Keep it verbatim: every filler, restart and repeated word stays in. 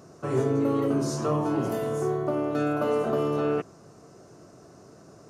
stove.